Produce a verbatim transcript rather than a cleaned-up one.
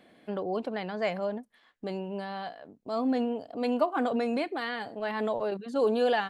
Đồ uống trong này nó rẻ hơn á. Mình, ờ, ờ, mình mình gốc Hà Nội mình biết mà, ngoài Hà Nội ví dụ như là